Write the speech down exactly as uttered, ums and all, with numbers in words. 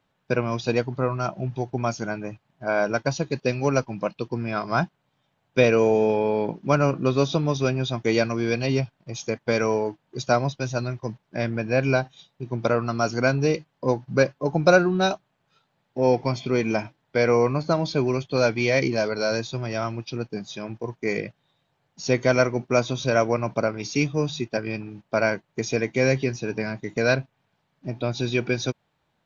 pero me gustaría comprar una un poco más grande. Ah, la casa que tengo la comparto con mi mamá, pero bueno, los dos somos dueños, aunque ella no vive en ella, este, pero estábamos pensando en, com- en venderla y comprar una más grande o, ve- o comprar una o construirla, pero no estamos seguros todavía y la verdad eso me llama mucho la atención porque sé que a largo plazo será bueno para mis hijos y también para que se le quede a quien se le tenga que quedar. Entonces yo pienso